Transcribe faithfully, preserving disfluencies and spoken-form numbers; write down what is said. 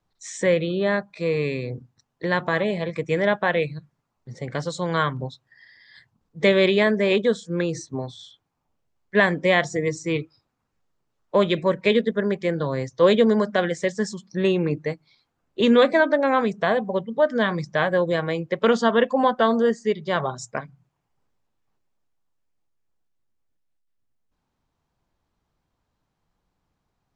sería que la pareja, el que tiene la pareja, en este caso son ambos, deberían de ellos mismos plantearse y decir, oye, ¿por qué yo estoy permitiendo esto? Ellos mismos establecerse sus límites. Y no es que no tengan amistades, porque tú puedes tener amistades, obviamente, pero saber cómo hasta dónde decir ya basta.